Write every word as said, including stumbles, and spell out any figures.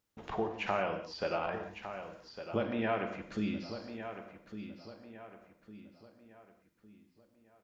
Poor child, said I. Child, said I. Let me out if you please. Let me out if you please. Let me out if you please. Let me out if you please. Let me out.